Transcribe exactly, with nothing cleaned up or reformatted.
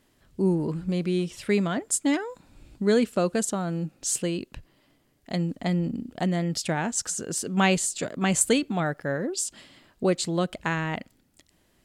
ooh, maybe three months now, really focus on sleep and and and then stress. 'Cause my my sleep markers, which look at